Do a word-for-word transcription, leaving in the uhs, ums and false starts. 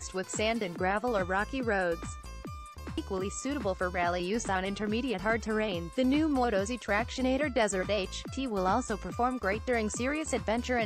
with sand and gravel or rocky roads. Equally suitable for rally use on intermediate hard terrain, the new Moto Z Tractionator Desert H T will also perform great during serious adventure and